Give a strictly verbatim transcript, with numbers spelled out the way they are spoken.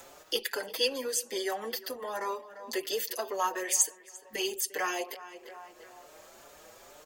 It continues beyond tomorrow, the gift of lovers, waits bright.